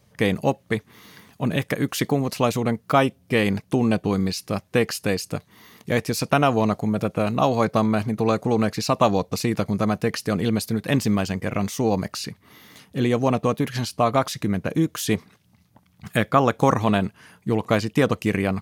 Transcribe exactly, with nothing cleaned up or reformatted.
oikein oppi on ehkä yksi kummutuslaisuuden kaikkein tunnetuimmista teksteistä. Ja itse asiassa tänä vuonna, kun me tätä nauhoitamme, niin tulee kuluneeksi sata vuotta siitä, kun tämä teksti on ilmestynyt ensimmäisen kerran suomeksi. Eli jo vuonna tuhatyhdeksänsataakaksikymmentäyksi Kalle Korhonen julkaisi tietokirjan